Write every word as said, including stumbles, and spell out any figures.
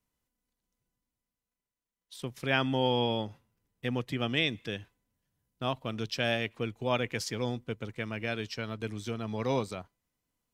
soffriamo emotivamente, no? Quando c'è quel cuore che si rompe perché magari c'è una delusione amorosa,